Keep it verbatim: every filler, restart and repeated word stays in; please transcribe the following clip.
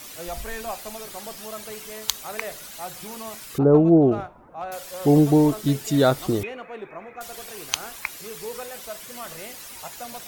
April ಹತ್ತೊಂಬತ್ತು ನೂರ ತೊಂಬತ್ಮೂರು ಅಂತ ಐತೆ. ಆಮೇಲೆ ಆ ಜೂನ್ ಏನಪ್ಪ ಇಲ್ಲಿ ಪ್ರಮುಖ ಅಂತ ಕೊಟ್ಟರೆ ನೀವು ಗೂಗಲ್ ಸರ್ಚ್ ಮಾಡ್ರಿ ಹತ್ತೊಂಬತ್ತು